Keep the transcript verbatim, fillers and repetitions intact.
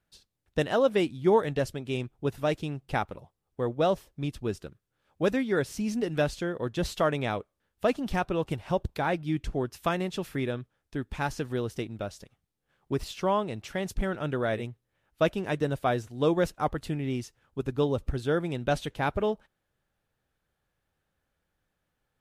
Then elevate your investment game with Viking Capital, where wealth meets wisdom. Whether you're a seasoned investor or just starting out, Viking Capital can help guide you towards financial freedom through passive real estate investing. With strong and transparent underwriting, Viking identifies low-risk opportunities with the goal of preserving investor capital